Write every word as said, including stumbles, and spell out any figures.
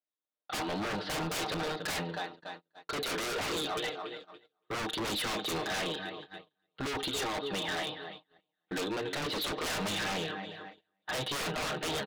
เอามะม่วงสามใบเสมอกันก็จะเลือกเอาอีกแหละลูกที่ไม่ชอบจึงให้ลูกที่ชอบไม่ให้หรือมันใกล้จะสุกแล้วไม่ให้ให้ที่อ่อนๆไปอย่าง